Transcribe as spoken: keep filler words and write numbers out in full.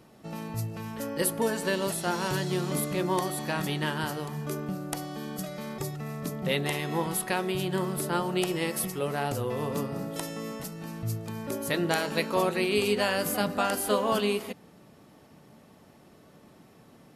Después de los años que hemos caminado, tenemos caminos aún inexplorados, sendas recorridas a paso ligero.